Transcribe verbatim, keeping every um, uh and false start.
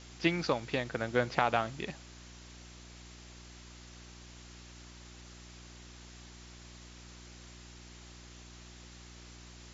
惊悚片可能更恰当一点。